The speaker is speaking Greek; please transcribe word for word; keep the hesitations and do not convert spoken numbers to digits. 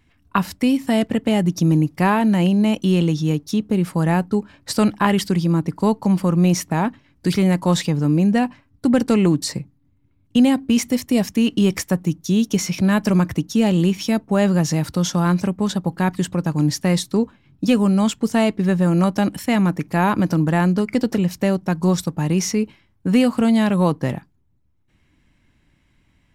Αυτή θα έπρεπε αντικειμενικά να είναι η ελεγειακή περιφορά του στον αριστουργηματικό κομφορμίστα του χίλια εννιακόσια εβδομήντα του Μπερτολούτσι. Είναι απίστευτη αυτή η εκστατική και συχνά τρομακτική αλήθεια που έβγαζε αυτός ο άνθρωπος από κάποιους πρωταγωνιστές του, γεγονός που θα επιβεβαιωνόταν θεαματικά με τον Μπράντο και το τελευταίο ταγκό στο Παρίσι δύο χρόνια αργότερα.